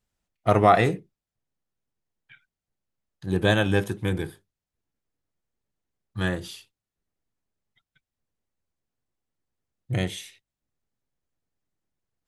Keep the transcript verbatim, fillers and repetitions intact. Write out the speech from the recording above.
اربع ايه؟ لبانه اللي هي بتتمضغ. ماشي. ماشي.